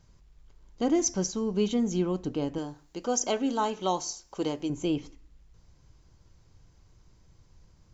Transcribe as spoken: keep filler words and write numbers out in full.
Let us pursue Vision Zero together, because every life lost could have been saved.